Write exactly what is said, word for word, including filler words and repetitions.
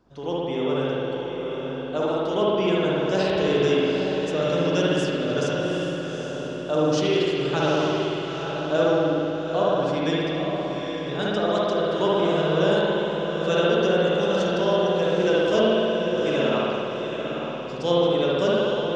تربي ولدك أو أن تربي من تحت يديك، سواء كان مدرس في المدرسة أو شيخ في حلقة أو أب في بيتك، إن أنت أردت أن تربي هؤلاء فلا بد أن يكون خطابك إلى القلب وإلى العقل. خطاب إلى القلب